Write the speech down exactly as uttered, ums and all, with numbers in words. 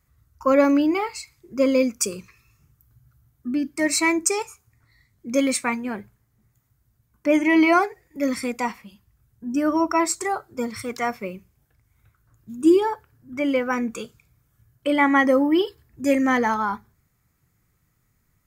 Corominas, del Elche. Víctor Sánchez, del Español. Pedro León, del Getafe. Diego Castro, del Getafe. Dio, del Levante. El Amadouí, del Málaga.